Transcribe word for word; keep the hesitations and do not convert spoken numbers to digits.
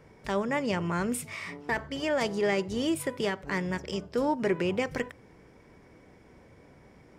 tahunan ya Moms. Tapi lagi-lagi setiap anak itu berbeda per